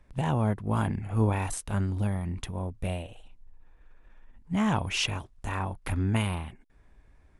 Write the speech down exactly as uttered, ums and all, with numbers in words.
Thou art one who hast unlearned to obey. Now shalt thou command.